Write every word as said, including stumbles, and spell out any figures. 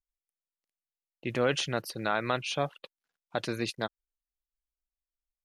Die deutsche Nationalmannschaft hatte sich nach